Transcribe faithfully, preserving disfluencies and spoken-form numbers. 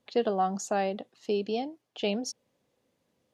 alongside Fabian, James